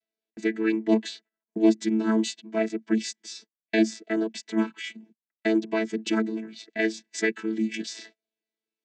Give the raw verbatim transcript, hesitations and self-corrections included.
The green box was denounced by the priests as an obstruction and by the jugglers as sacrilegious.